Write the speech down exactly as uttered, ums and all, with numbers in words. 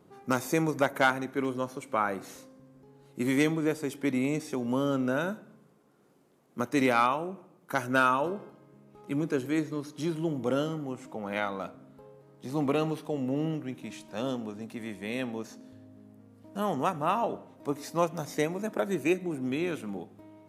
Nascemos da carne pelos nossos pais e vivemos essa experiência humana, material, carnal, e muitas vezes nos deslumbramos com ela, deslumbramos com o mundo em que estamos, em que vivemos. Não, não há mal, porque se nós nascemos é para vivermos mesmo.